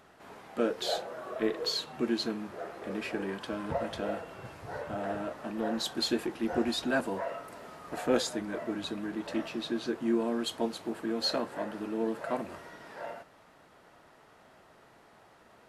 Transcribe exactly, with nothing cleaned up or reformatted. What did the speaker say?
but it's Buddhism initially at a, at a, uh, a non-specifically Buddhist level. The first thing that Buddhism really teaches is that you are responsible for yourself under the law of karma.